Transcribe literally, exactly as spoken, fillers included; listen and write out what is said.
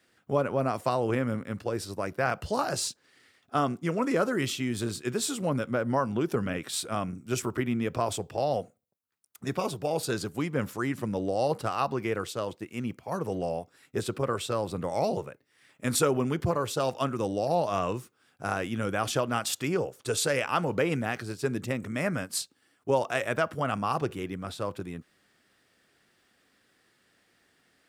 Why, why not follow him in, in places like that? Plus, um, you know, one of the other issues is, this is one that Martin Luther makes, um, just repeating the Apostle Paul. The Apostle Paul says, if we've been freed from the law, to obligate ourselves to any part of the law is to put ourselves under all of it. And so when we put ourselves under the law of, uh, you know, thou shalt not steal, to say I'm obeying that because it's in the Ten Commandments, well, at that point, I'm obligating myself to the